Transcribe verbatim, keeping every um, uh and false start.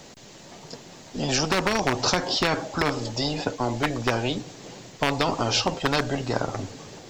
Il joue d'abord au Trakia Plovdiv en Bulgarie pendant un championnat bulgare.